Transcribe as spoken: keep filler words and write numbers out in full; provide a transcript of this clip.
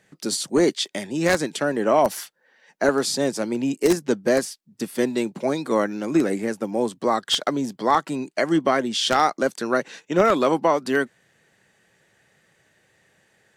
the switch, and he hasn't turned it off ever since. I mean, he is the best defending point guard in the league. Like, he has the most block. Sh- I mean, he's blocking everybody's shot left and right. You know what I love about Derek?